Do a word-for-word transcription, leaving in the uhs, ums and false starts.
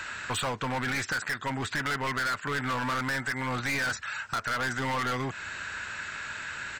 los automovilistas que el combustible volverá a fluir normalmente en unos días a través de un oleoducto